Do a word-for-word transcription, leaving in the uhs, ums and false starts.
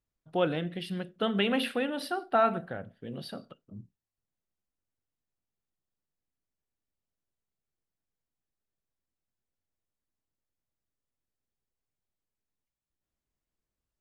Polêmicas também, mas foi inocentado, cara. Foi inocentado.